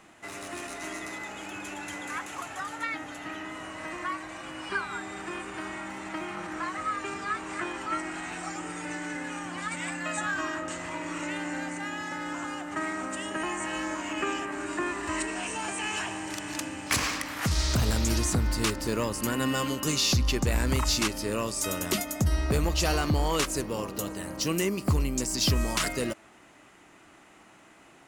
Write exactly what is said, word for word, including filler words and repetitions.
اعتراض منم همون قشری که به همه چی اعتراض دارم. به ما کلمه ها اعتبار دادن چون نمی کنیم مثل شما اختلاف